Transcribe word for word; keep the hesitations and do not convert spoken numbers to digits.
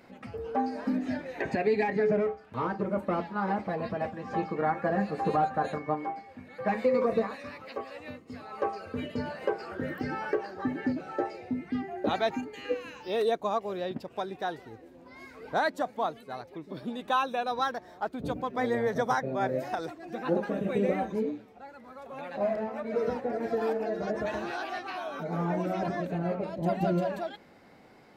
सभी गार्जियन जरूर हाथ जोड़कर प्रार्थना है, पहले पहले अपनी सीख को ग्रहण करें, उसके बाद कार्यक्रम को हम कंटिन्यू करते हैं। ये ये कहा को रे चप्पल निकाल के है, चप्पल साला कुल निकाल देना बात, आ तू चप्पल पहले हुए जवाक मार साला पहले। और निवेदन करना चाहिए